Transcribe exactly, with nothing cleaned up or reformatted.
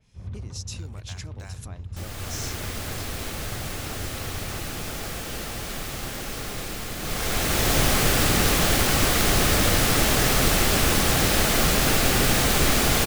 It is too much trouble to find place.